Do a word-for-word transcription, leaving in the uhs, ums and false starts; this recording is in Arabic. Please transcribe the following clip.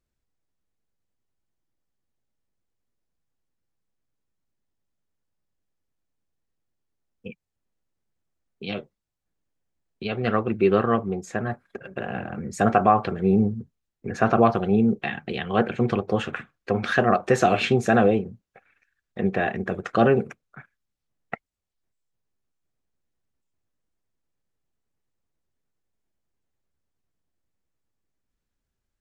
يا يا ابني الراجل بيدرب من سنة آه، من سنة أربعة وثمانين، من سنة أربعة وثمانين آه، يعني لغاية ألفين وتلتاشر. انت متخيل تسعة وعشرين سنة باين؟ انت انت بتقارن.